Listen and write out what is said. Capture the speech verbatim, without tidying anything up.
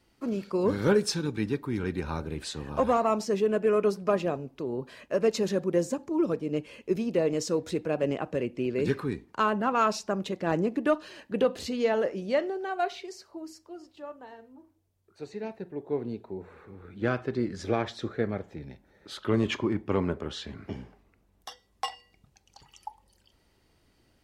Níku. Velice dobrý, děkuji, Lady Hargravesová. Obávám se, že nebylo dost bažantů. Večeře bude za půl hodiny. V jídelně jsou připraveny aperitivy. Děkuji. A na vás tam čeká někdo, kdo přijel jen na vaši schůzku s Johnem. Co si dáte, plukovníku? Já tedy zvlášť suché martiny. Skleničku i pro mne, prosím.